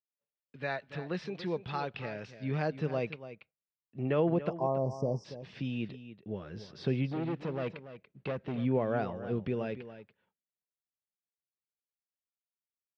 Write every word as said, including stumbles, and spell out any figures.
that to listen to a podcast, you had to like know what the R S S feed was. So you needed to like get the U R L. It would be like